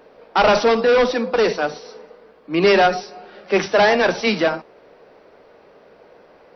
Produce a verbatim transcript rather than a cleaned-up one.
a razón de dos empresas mineras que extraen arcilla